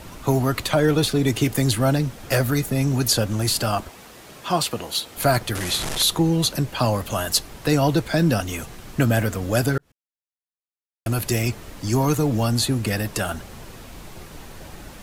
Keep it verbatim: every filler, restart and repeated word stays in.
who work tirelessly to keep things running, everything would suddenly stop. Hospitals, factories, schools, and power plants, they all depend on you. No matter the weather, time of day, you're the ones who get it done.